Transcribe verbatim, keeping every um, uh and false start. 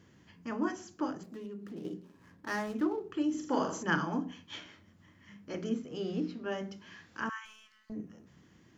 And what sports do you play? I don't play sports now at this age, but I